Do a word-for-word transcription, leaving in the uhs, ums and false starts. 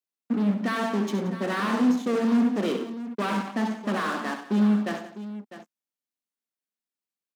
Puntate centrali sono tre: Quarta Strada, Quinta